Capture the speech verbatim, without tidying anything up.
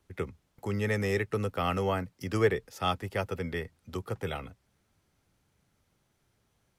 ും കുഞ്ഞിനെ നേരിട്ടൊന്ന് കാണുവാൻ ഇതുവരെ സാധിക്കാത്തതിൻ്റെ ദുഃഖത്തിലാണ്.